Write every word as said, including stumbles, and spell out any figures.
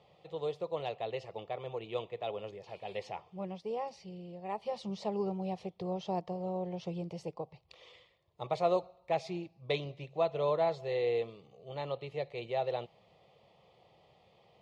Todo esto con la alcaldesa, con Carmen Morillón. ¿Qué tal? Buenos días, alcaldesa. Buenos días y gracias. Un saludo muy afectuoso a todos los oyentes de COPE. Han pasado casi veinticuatro horas de una noticia que ya adelantó